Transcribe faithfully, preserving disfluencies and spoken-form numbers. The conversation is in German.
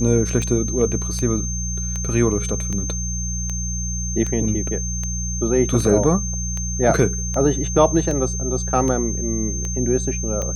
eine schlechte oder depressive Periode stattfindet. Definitiv, Und ja. So sehe ich Du das auch. selber? Ja, Okay. also ich, ich glaube nicht an das, an das Karma im, im hinduistischen oder